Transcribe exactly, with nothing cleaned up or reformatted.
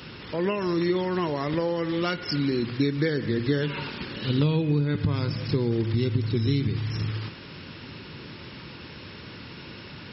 Ọlọ́run yóò ràn wá lọ́wọ́ láti lè gbé bẹ́ẹ̀ gẹ́gẹ́. The Lord will help us to be able to live it.